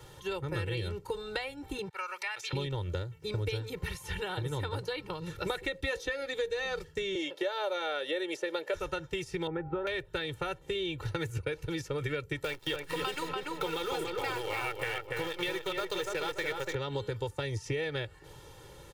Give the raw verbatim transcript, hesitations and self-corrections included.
per incombenti, improrogabili. Siamo in onda? Siamo impegni già... personali. Siamo, Siamo già in onda. Ma che piacere di vederti, Chiara. Ieri mi sei mancata tantissimo, mezz'oretta. Infatti, in quella mezz'oretta mi sono divertita anch'io. Con Manu, Manu, con Manu, Manu, Manu. Ah, come mi ha ricordato le serate che facevamo tempo fa insieme.